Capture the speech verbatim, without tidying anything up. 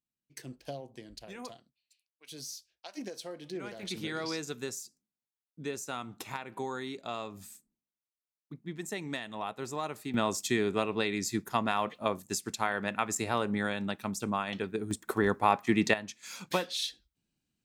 compelled the entire you know, time, which is, I think that's hard to do. You know, I think the hero movies. is of this, this um, category of, we've been saying men a lot. There's a lot of females too, a lot of ladies who come out of this retirement. Obviously Helen Mirren like comes to mind, of the, whose career popped, Judi Dench. But